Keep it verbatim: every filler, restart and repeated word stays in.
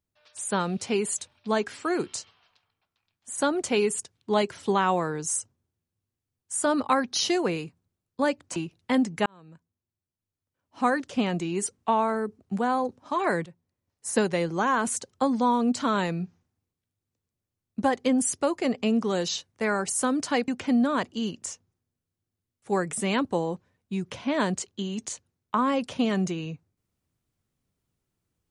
Some taste like fruit. Some taste like flowers. Some are chewy, like tea and gum. Hard candies are, well, hard, so they last a long time. But in spoken English, there are some types you cannot eat. For example, you can't eat eye candy.